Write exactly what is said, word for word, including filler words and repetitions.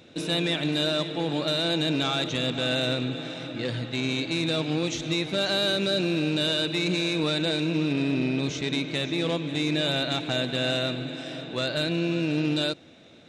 سمعنا قرآنا عجبا يهدي إلى الرشد فآمنا به ولن نشرك بربنا أحدا وأن